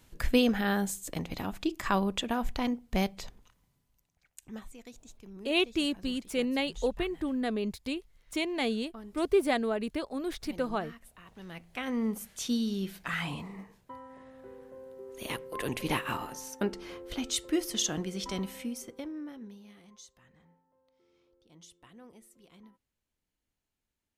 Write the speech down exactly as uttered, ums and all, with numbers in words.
bequem hast, entweder auf die Couch oder auf dein Bett. Mach sie richtig gemütlich. ATP Chennai open টুর্নামেন্টটি চেন্নাইয়ে প্রতি জানুয়ারিতে অনুষ্ঠিত হয়। Atme mal ganz tief ein. Sehr gut und wieder aus. Und vielleicht spürst du schon, wie sich deine Füße immer mehr entspannen. Die Entspannung ist wie eine